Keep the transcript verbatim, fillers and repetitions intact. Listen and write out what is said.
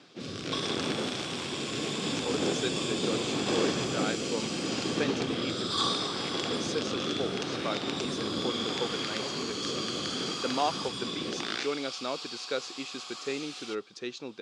Or essentially got destroyed and died from eventually excessive force by bees and calling the COVID nineteen vaccine the mark of the beast. Joining us now to discuss issues pertaining to the reputational